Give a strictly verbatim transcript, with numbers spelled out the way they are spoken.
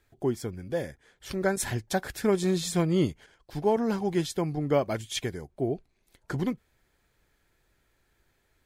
고 있었는데 순간 살짝 흐트러진 시선이 국어를 하고 계시던 분과 마주치게 되었고 그분은